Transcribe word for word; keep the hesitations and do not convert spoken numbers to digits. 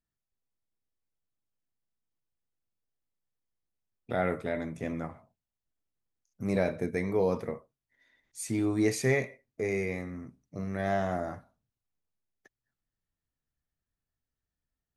Claro, claro, entiendo. Mira, te tengo otro. Si hubiese em, una,